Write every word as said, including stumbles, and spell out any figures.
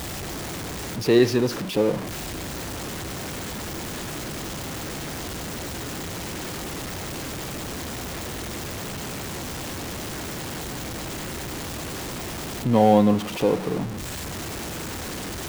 Sí, sí lo he escuchado. No, no lo he escuchado, perdón.